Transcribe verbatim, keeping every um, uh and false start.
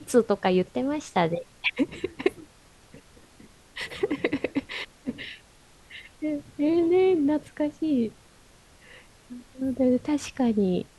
つとか言ってましたね。え、えーね、懐かしい。で確かに、